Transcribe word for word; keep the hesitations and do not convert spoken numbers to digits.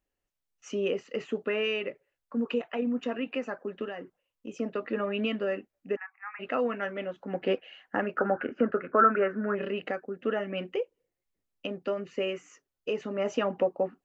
Sí, es es súper, como que hay mucha riqueza cultural y siento que uno viniendo del de Latinoamérica, o bueno, al menos como que a mí como que siento que Colombia es muy rica culturalmente, entonces eso me hacía un poco